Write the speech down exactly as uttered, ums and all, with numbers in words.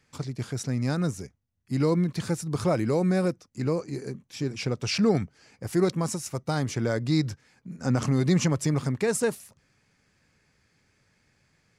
צריכה להתייחס לעניין הזה. היא לא מתייחסת בכלל, היא לא אומרת, היא לא, של, של התשלום, אפילו את מס השפתיים של להגיד, אנחנו יודעים שמציעים לכם כסף,